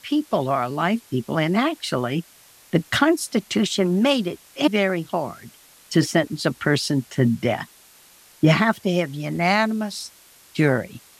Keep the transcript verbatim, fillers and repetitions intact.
people are alive people. And actually, the Constitution made it very hard to sentence a person to death. You have to have unanimous jury.